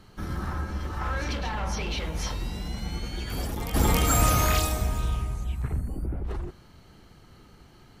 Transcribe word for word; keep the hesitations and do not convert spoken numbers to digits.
To battle stations.